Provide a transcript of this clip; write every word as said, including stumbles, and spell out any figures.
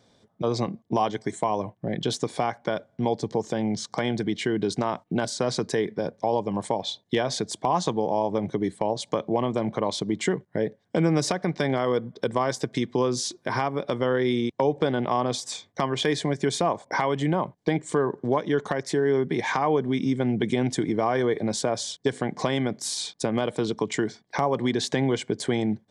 That doesn't logically follow, right? Just the fact that multiple things claim to be true does not necessitate that all of them are false. Yes, it's possible all of them could be false, but one of them could also be true, right? And then the second thing I would advise to people is have a very open and honest conversation with yourself. How would you know? Think for what your criteria would be. How would we even begin to evaluate and assess different claimants to metaphysical truth? How would we distinguish between